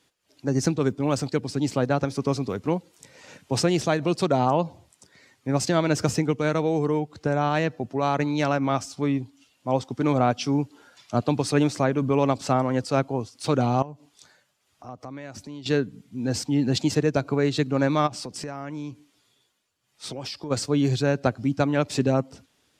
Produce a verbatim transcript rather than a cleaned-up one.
Teď jsem to vypnul, já jsem chtěl poslední slide, tam z toho jsem to vypnul. Poslední slide byl co dál. My vlastně máme dneska singleplayerovou hru, která je populární, ale má svoji malou skupinu hráčů. A na tom posledním slajdu bylo napsáno něco jako co dál. A tam je jasný, že dnešní, dnešní svět je takovej, že kdo nemá sociální složku ve své hře, tak by tam měl přidat.